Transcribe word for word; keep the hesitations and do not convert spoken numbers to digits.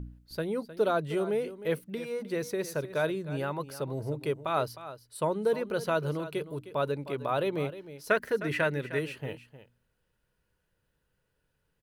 संयुक्त राज्यों में एफ़डीए जैसे सरकारी नियामक समूहों के पास सौंदर्य प्रसाधनों के उत्पादन के बारे में सख्त दिशानिर्देश हैं।